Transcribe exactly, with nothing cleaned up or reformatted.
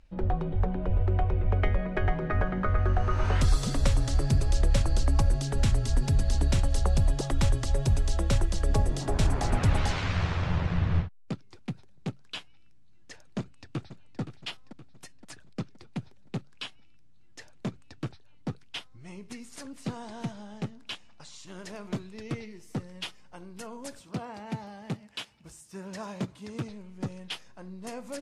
Maybe sometime I should have listened. I know it's right, but still I give in. I never